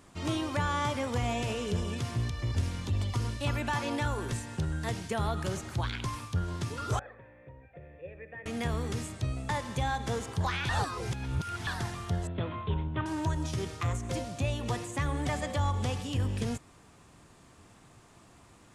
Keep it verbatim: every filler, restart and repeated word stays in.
me right away. Everybody knows a dog goes quack. Everybody knows a dog goes quack. So if someone should ask today, what sound does a dog make, you can